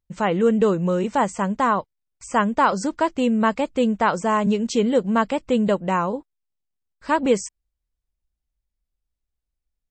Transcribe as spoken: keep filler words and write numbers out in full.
phải luôn đổi mới và sáng tạo. Sáng tạo giúp các team marketing tạo ra những chiến lược marketing độc đáo, khác biệt.